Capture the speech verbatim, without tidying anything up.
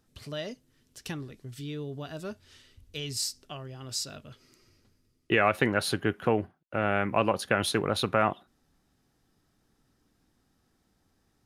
play, to kind of like review or whatever, is Oriana's server. Yeah, I think that's a good call. Um, I'd like to go and see what that's about.